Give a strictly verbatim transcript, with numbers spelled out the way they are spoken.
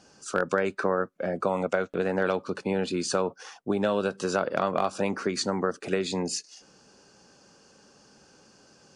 for a break or uh, going about within their local community. So we know that there's often an increased number of collisions